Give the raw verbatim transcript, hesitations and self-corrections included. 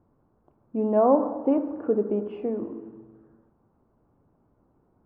You know this could be true.